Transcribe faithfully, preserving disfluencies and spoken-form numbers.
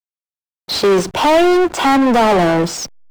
She's paying ten dollars.